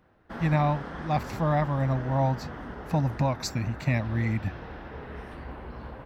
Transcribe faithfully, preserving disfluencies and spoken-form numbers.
you know, left forever in a world full of books that he can't read.